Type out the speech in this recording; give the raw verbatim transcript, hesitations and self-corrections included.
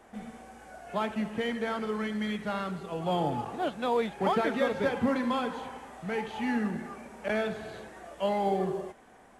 like you came down to the ring many times alone. He doesn't know he's Which I guess that pretty much makes you S O